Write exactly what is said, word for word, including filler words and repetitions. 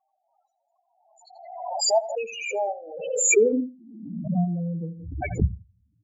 запрещенный фильм.